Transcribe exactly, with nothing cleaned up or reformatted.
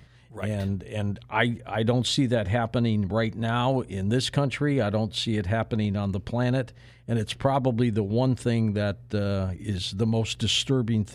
Right. And and I, I don't see that happening right now in this country. I don't see it happening on the planet. And it's probably the one thing that uh, is the most disturbing